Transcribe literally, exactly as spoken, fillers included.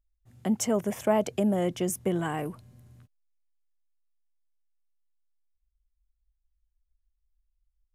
until the thread emerges below.